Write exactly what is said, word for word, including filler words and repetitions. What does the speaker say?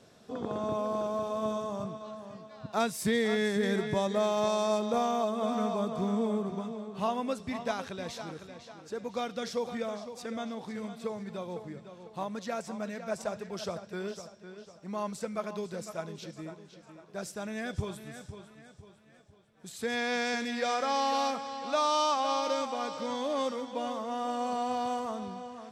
Asir balalar ve kurban. Hamımız bir daxiləşdirik. Sen bu kardeş okuyor, sen ben okuyum, sen on bir daha okuyor. Hamı gəlsin beni hep vəsatı boşalttınız. İmam sen bəqəd o dəstənin içidir. Dəstəni neye pozdunuz? Hüseyin yaralar ve kurban.